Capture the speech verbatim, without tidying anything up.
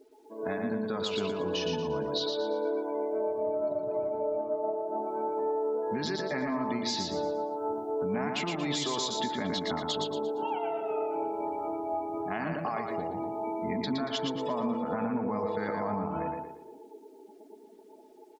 and industrial ocean noise. Visit N R D C, the Natural Resources Defense Council, and I F A W, the International Fund for Animal Welfare Online.